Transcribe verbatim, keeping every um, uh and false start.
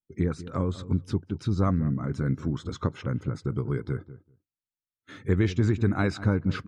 erst aus und zuckte zusammen, als sein Fuß das Kopfsteinpflaster berührte. Er wischte sich den eiskalten